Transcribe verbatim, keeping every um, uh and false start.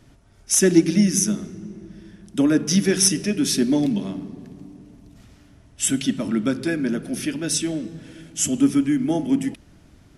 C'est l'Église dans la diversité de ses membres. Ceux qui, par le baptême et la confirmation, sont devenus membres du